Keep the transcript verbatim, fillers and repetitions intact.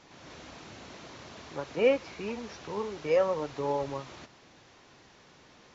смотреть фильм штурм белого дома.